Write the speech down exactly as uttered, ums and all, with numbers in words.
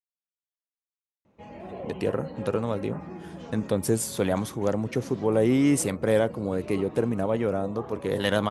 de tierra, un terreno baldío. Entonces solíamos jugar mucho fútbol ahí, y siempre era como de que yo terminaba llorando porque él era más